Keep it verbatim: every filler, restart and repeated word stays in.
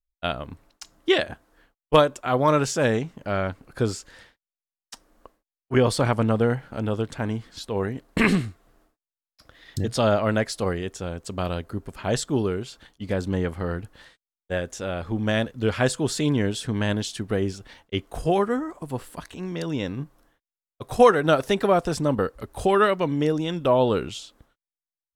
Um, yeah. But I wanted to say, uh, because we also have another another tiny story. It's uh, our next story. It's uh, it's about a group of high schoolers. You guys may have heard that uh, who man the high school seniors who managed to raise a quarter of a fucking million, a quarter. No, think about this number: a quarter of a million dollars